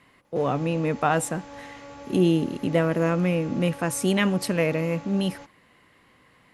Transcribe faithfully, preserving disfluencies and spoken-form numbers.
o a mí me pasa. Y, y la verdad me, me fascina mucho leer, es mi